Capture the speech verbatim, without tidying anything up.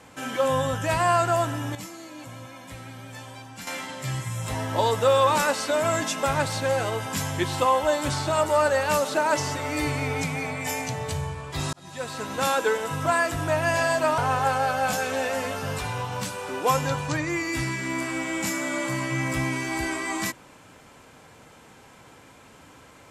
Go down on me. Although I search myself, it's always someone else I see. I'm just another fragment of life, the wonder-free.